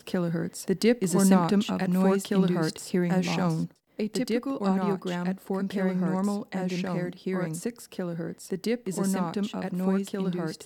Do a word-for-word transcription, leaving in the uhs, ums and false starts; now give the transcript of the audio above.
kilohertz. The dip is a symptom of noise-induced hearing as shown. A typical audiogram at four comparing normal and impaired hearing at six kilohertz. The dip is a symptom of noise-induced